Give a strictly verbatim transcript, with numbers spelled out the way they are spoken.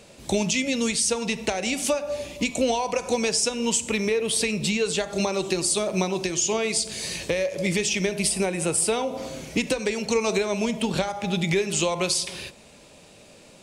com diminuição de tarifa e com obra começando nos primeiros cem dias, já com manutenção, manutenções, é, investimento em sinalização e também um cronograma muito rápido de grandes obras